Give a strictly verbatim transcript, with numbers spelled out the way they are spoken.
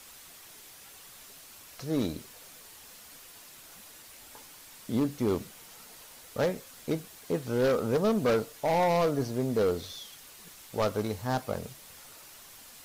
three, YouTube, right? It, it re remembers all these windows, what really happened.